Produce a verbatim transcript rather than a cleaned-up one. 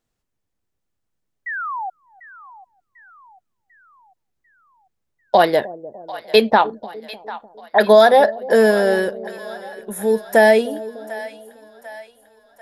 Olha, então, agora, eh, voltei